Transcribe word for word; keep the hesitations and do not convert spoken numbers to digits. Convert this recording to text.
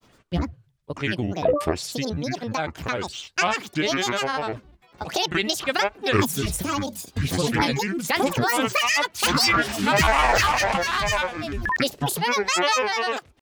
Ja. Okay, Google, was sieht mir in deinem Kreis? Ach, der... Okay, bin ich gewappnet. Es ist Zeit. Ich muss wieder ganz kurz... Nicht beschwören.